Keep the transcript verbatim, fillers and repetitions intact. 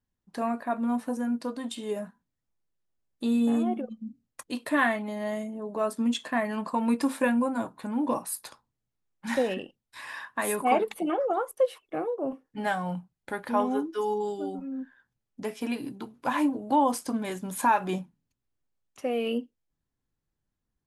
Então eu acabo não fazendo todo dia. E, Sério? e carne, né? Eu gosto muito de carne. Eu não como muito frango, não, porque eu não gosto. Sei. Aí eu Sério como. que você não gosta de frango? Não, por causa Nossa, do. Daquele. Do, ai, o gosto mesmo, sabe? sei.